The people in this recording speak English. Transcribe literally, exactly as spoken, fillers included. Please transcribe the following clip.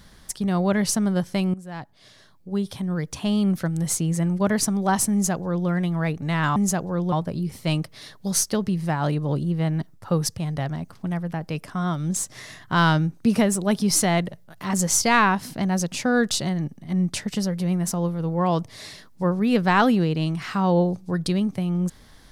You know, what are some of the things that we can retain from the season? What are some lessons that we're learning right now that we're that you think will still be valuable even post-pandemic, whenever that day comes? Um, because like you said, as a staff and as a church, and, and churches are doing this all over the world, we're reevaluating how we're doing things.